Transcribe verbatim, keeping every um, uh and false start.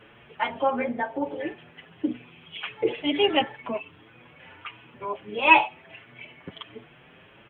I covered the cookie. I think that's cooked. Oh, yeah.